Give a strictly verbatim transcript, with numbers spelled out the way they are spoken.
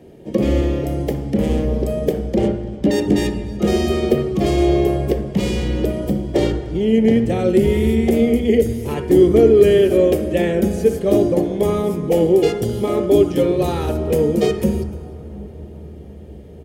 In Italy, I do a little dance. It's called the mambo, mambo gelato.